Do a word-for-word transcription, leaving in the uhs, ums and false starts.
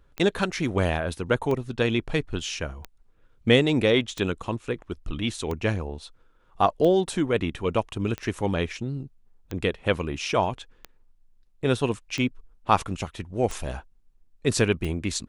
In a country where, as the record of the daily papers show, men engaged in a conflict with police or jails are all too ready to adopt a military formation and get heavily shot in a sort of cheap, half-constructed warfare, instead of being decent